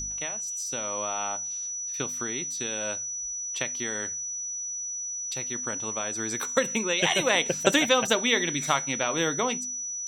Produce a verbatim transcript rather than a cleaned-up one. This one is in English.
podcast. So uh, feel free to check your check your parental advisories accordingly. Anyway, the three films that we are going to be talking about, we are going to